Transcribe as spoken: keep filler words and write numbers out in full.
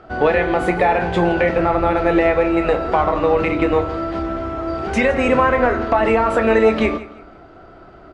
ഒരു M S സിക്കാരൻ ചൂണ്ടയിട്ട് നടന്നവനെന്ന ലേബലിൽ നിന്ന് പടർന്നുകൊണ്ടിരിക്കുന്നു. ചില തീരുമാനങ്ങൾ പരിഹാസങ്ങളിലേക്ക്